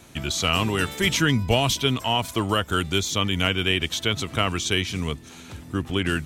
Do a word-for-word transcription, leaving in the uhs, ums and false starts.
The Sound. We're featuring Boston Off the Record this Sunday night at eight. Extensive conversation with group leader